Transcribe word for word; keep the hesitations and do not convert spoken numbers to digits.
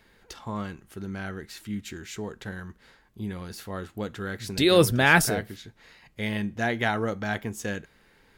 ton for the Mavericks' future, short term. You know, as far as what direction the deal is massive. Package. And that guy wrote back and said,